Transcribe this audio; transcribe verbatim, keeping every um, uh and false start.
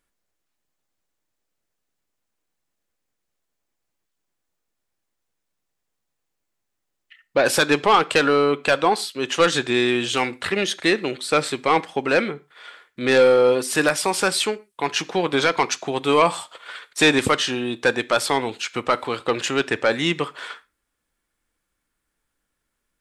Bah, ça dépend à quelle euh, cadence, mais tu vois, j'ai des jambes très musclées, donc ça, c'est pas un problème. Mais euh, c'est la sensation quand tu cours, déjà quand tu cours dehors. Tu sais, des fois, tu as des passants, donc tu peux pas courir comme tu veux, t'es pas libre.